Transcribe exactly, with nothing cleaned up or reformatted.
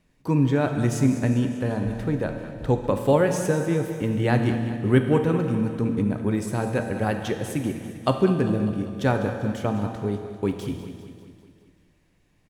ꯀꯨꯝꯖꯥ ꯂꯤꯁꯤꯡ ꯑꯅꯤ ꯇꯔꯥꯅꯤꯊꯣꯏꯗ ꯊꯣꯛꯄ ꯐꯣꯔꯦꯁꯠ ꯁꯔꯚꯦ ꯑꯣꯐ ꯏꯟꯗꯤꯌꯥꯒꯤ ꯔꯤꯄꯣꯔꯠ ꯑꯃꯒꯤ ꯃꯇꯨꯡ ꯏꯟꯅ ꯑꯣꯔꯤꯁꯥꯗ ꯔꯥꯖ꯭ꯌ ꯑꯁꯤꯒꯤ ꯑꯄꯨꯟꯕ ꯂꯝꯒꯤ ꯆꯥꯗ ꯀꯨꯟꯊ꯭ꯔꯥ ꯃꯥꯊꯣꯏ ꯑꯣꯏꯈꯤ꯫